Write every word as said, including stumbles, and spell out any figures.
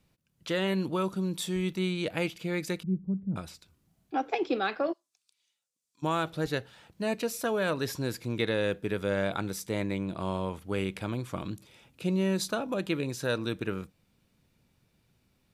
Jan, welcome to the Aged Care Executive Podcast. Well, thank you, Michael. My pleasure. Now, just so our listeners can get a bit of an understanding of where you're coming from, can you start by giving us a little bit of